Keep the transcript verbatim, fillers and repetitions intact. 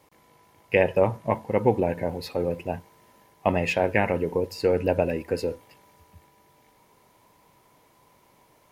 Gerda akkor a boglárkához hajolt le, amely sárgán ragyogott zöld levelei között.